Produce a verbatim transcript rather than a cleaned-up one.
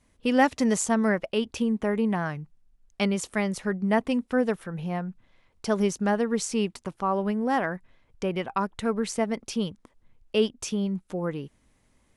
He left in the summer of eighteen thirty-nine, and his friends heard nothing further from him till his mother received the following letter, dated October seventeenth, eighteen forty.